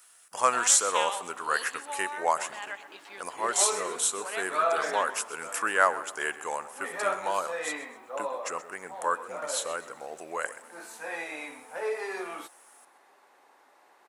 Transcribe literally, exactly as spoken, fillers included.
Hunters set off in the direction of Cape Washington, and the hard snow so favored their march that in three hours they had gone fifteen miles, Duke jumping and barking beside them all the way.